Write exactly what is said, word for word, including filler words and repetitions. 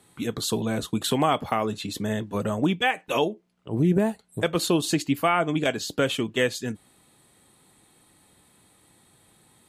episode last week, so my apologies, man. But um, we back though. Are we back? Episode sixty-five, and we got a special guest in.